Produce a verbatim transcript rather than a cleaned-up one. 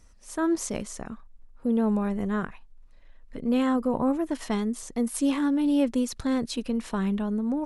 Some say so, who know more than I. But now go over the fence and see how many of these plants you can find on the moor.